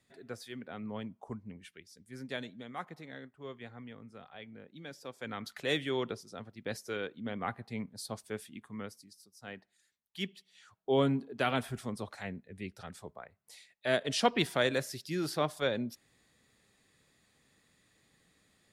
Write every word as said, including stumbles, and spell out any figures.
dass wir mit einem neuen Kunden im Gespräch sind. Wir sind ja eine E-Mail-Marketing-Agentur. Wir haben hier unsere eigene E-Mail-Software namens Klaviyo. Das ist einfach die beste E-Mail-Marketing-Software für E-Commerce, die es zurzeit gibt. Und daran führt für uns auch kein Weg dran vorbei. Äh, in Shopify lässt sich diese Software in